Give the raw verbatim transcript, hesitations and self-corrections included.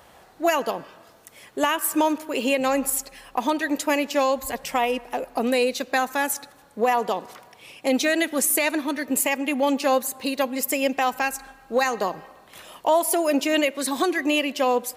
Well done. Last month he announced one hundred and twenty jobs at Tribe on the edge of Belfast. Well done. In June it was seven hundred and seventy-one jobs at P W C in Belfast. Well done. Also in June it was one hundred and eighty jobs